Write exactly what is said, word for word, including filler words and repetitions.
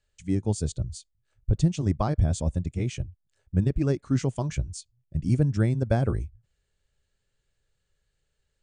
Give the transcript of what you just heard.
vehicle systems, potentially bypass authentication, manipulate crucial functions, and even drain the battery.